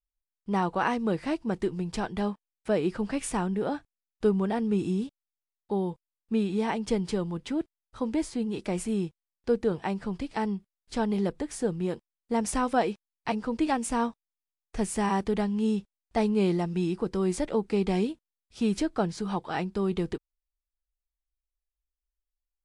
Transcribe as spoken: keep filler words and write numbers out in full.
Nào có ai mời khách mà tự mình chọn đâu. Vậy không khách sáo nữa, tôi muốn ăn mì Ý. Ồ, mì Ý à? Anh chần chờ một chút, không biết suy nghĩ cái gì. Tôi tưởng anh không thích ăn, cho nên lập tức sửa miệng. Làm sao vậy? Anh không thích ăn sao? Thật ra tôi đang nghi, tay nghề làm mì Ý của tôi rất ok đấy. Khi trước còn du học ở Anh tôi đều tự